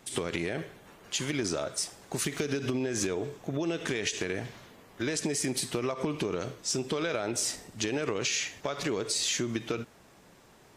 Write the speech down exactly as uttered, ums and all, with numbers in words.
istorie, civilizați, cu frică de Dumnezeu, cu bună creștere, les nesimțitori la cultură, sunt toleranți, generoși, patrioți și iubitori.